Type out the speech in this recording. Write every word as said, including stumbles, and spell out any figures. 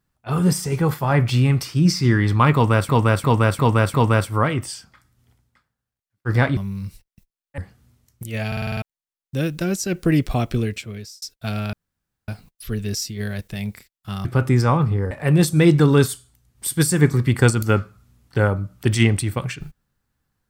Oh, the Seiko five G M T series. Michael, that's cool, that's cool, that's cool, that's cool, that's right. Forgot you. Um, yeah, that, that's a pretty popular choice uh, for this year, I think. Um, put these on here. And this made the list specifically because of the the, the G M T function.